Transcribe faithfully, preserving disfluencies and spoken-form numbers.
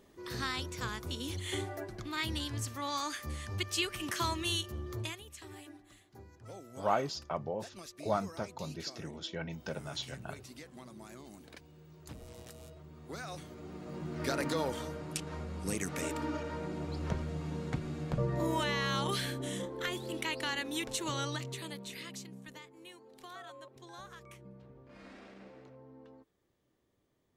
Hi, Toffee. My name's Roll, but you can call me anytime. Rise Above cuenta con distribución internacional. Well, gotta go. Later, babe. Wow, I think I got a mutual electron attraction for that new bot on the block.